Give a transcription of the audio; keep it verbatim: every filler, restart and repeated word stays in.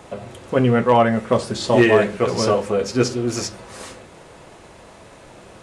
When you went riding across this salt yeah, lake? Yeah, across the salt flats. Just, it was just